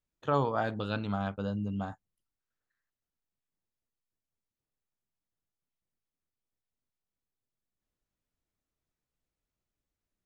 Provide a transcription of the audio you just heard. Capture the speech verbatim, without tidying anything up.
فكرة وقاعد بغني معاه بدندن معاه.